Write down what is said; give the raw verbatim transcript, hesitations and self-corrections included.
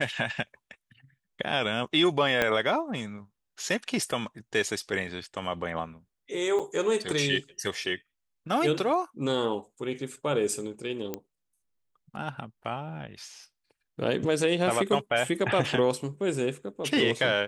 Caramba. E o banho é legal, menino? Sempre quis toma- ter essa experiência de tomar banho lá no Eu, eu não seu Chico. entrei. Seu Chico. Não Eu, entrou? não, por incrível que pareça, eu não entrei não. Ah, rapaz. Aí, mas aí já Tava fica, tão perto. fica para próxima. Pois é, fica para Fica. próxima.